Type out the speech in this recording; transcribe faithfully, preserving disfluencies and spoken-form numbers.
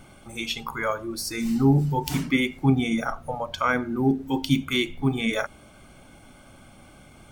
Haitian Creole, you say nous occuper kounye ya. One more time, nous occuper kounye ya.